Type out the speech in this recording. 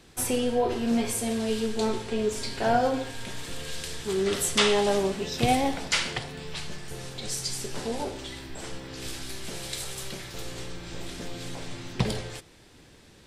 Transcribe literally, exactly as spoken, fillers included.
See what you're missing, where you want things to go. I need some yellow over here, just to support.